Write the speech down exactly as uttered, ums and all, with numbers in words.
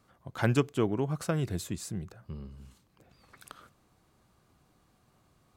간접적으로 확산이 될 수 있습니다. 음.